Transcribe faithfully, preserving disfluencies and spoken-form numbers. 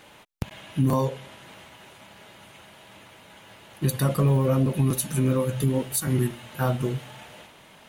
No está colaborando con nuestro primer objetivo sanguinado.